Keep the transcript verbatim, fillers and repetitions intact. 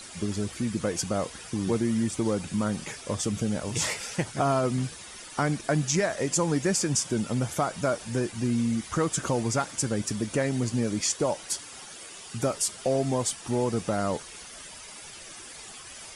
There was a few debates about mm. whether you used the word mank or something else. um, and and yet, it's only this incident and the fact that the, the protocol was activated, the game was nearly stopped, that's almost brought about